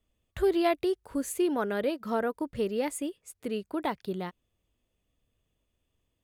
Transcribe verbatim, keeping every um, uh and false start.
ନିଷ୍ଠୁରିଆଟି ଖୁସି ମନରେ ଘରକୁ ଫେରି ଆସି ସ୍ତ୍ରୀକୁ ଡାକିଲା।